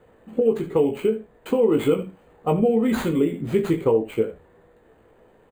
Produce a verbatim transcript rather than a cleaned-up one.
horticulture, tourism and more recently viticulture.